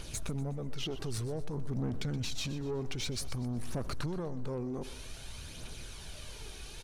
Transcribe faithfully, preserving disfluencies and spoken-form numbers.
jest ten moment, że to złoto w górnej części łączy się z tą fakturą dolną.